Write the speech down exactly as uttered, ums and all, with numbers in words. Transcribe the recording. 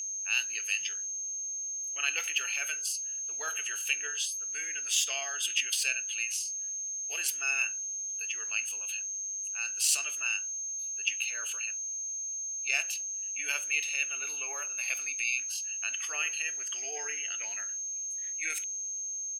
and the avenger. When I look at your heavens, the work of your fingers, the moon and the stars which you have set in place, what is man that you are mindful of him, and the Son of Man that you care for him? Yet you have made him a little lower than the heavenly beings, and crowned him with glory and honour. You have